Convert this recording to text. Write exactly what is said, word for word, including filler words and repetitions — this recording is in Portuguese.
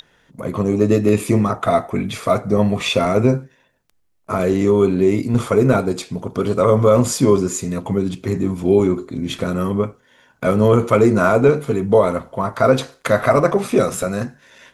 Aí quando eu de- desci o macaco, ele de fato deu uma murchada. Aí eu olhei e não falei nada, tipo, meu companheiro já tava ansioso, assim, né? Com medo de perder voo e eu- e os caramba. Aí eu não falei nada, falei, bora, com a cara de, com a cara da confiança, né?